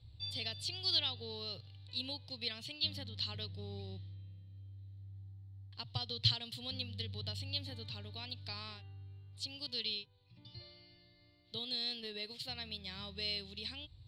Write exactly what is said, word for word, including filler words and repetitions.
제가 친구들하고 이목구비랑 생김새도 다르고 아빠도 다른 부모님들보다 생김새도 다르고 하니까 친구들이 너는 왜 외국 사람이냐, 왜 우리 한